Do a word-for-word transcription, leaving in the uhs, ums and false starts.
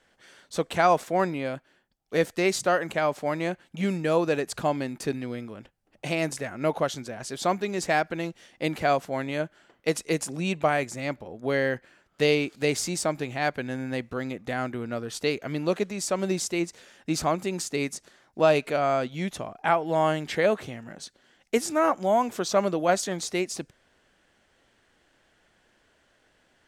So California, if they start in California, you know that it's coming to New England. Hands down, no questions asked. If something is happening in California, it's it's lead by example, where they they see something happen and then they bring it down to another state. I mean, look at these some of these states, these hunting states like uh, Utah, outlawing trail cameras. It's not long for some of the western states to